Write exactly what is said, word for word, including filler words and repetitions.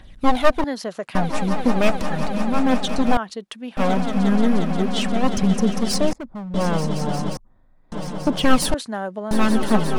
The inhabitants of the country who met hunting were much delighted to behold a new land which they attempted to set upon. The choice was noble and uncommon.